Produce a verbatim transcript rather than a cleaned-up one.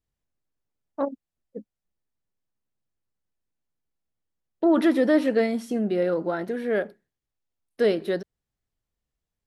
哦，不，这绝对是跟性别有关，就是对，绝对。